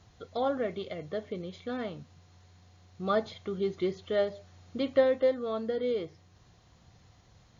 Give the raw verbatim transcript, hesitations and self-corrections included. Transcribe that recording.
already at the finish line. Much to his distress, the turtle won the race.